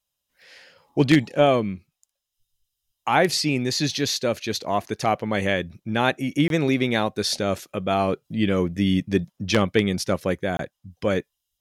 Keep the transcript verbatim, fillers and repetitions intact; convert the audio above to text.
Well, dude, um, I've seen, this is just stuff just off the top of my head, not e- even leaving out the stuff about, you know, the, the jumping and stuff like that. But